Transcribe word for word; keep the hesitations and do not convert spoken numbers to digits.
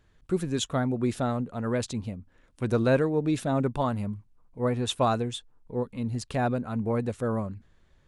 Proof of this crime will be found on arresting him, for the letter will be found upon him, or at his father's, or in his cabin on board the Pharaon.